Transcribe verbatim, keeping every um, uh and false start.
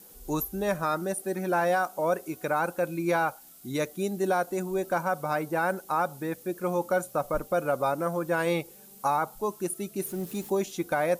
उसने हाँ में सिर हिलाया और इकरार कर लिया। यकीन दिलाते हुए कहा, भाईजान आप बेफिक्र होकर सफ़र पर रवाना हो जाएं। आपको किसी किस्म की कोई शिकायत